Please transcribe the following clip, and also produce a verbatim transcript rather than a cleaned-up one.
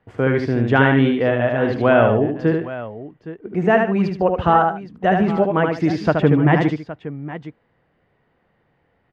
Ferguson and Jamie uh, as well. To, because that is what part, that is what makes this such a magic, such a magic.